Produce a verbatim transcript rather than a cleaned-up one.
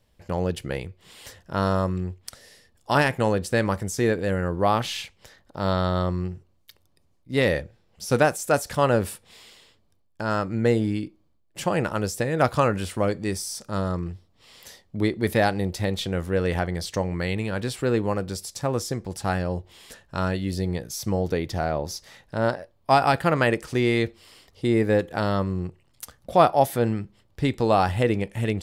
acknowledge me. Um, I acknowledge them. I can see that they're in a rush. Um, yeah. So that's, that's kind of uh, me trying to understand. I kind of just wrote this um, w without an intention of really having a strong meaning. I just really wanted just to tell a simple tale uh, using small details. Uh, I, I kind of made it clear here that um, quite often people are heading heading